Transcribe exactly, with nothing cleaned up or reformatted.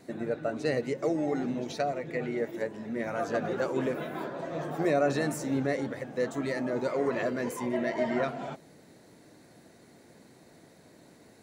مدينة طنجة هذه أول مشاركة لي في هذا المهرجان هذا، ولا في مهرجان سينمائي بحد ذاته، لأنه هذا أول عمل سينمائي لي.